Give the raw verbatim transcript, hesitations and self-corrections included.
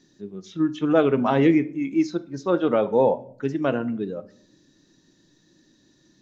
술 줄라 그러면 아 여기 이, 이, 이 소주라고 거짓말하는 거죠.